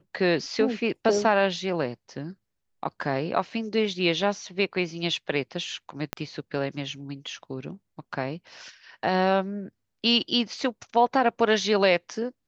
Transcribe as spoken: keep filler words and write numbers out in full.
Que se eu Hum, fi- passar a Gillette, ok, ao fim de dois dias já se vê coisinhas pretas, como eu te disse, o pelo é mesmo muito escuro, ok? Ahm, e, e se eu voltar a pôr a Gillette,